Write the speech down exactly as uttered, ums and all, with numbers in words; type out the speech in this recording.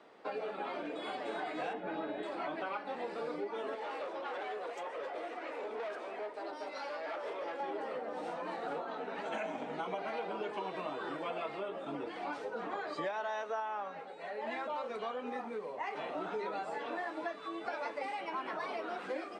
number থাকলে phone দেখ সমস্যা নয় মোবাইলে আসলে ফোন দেখ শেয়ার আয়া যাও গরম দিন দেবো